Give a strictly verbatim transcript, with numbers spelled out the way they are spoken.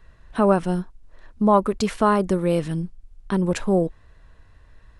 However, Margaret defied the raven and would hope